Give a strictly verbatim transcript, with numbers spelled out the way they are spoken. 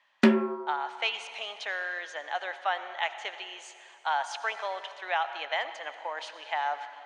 uh, face painters and other fun activities uh, sprinkled throughout the event. And of course, we have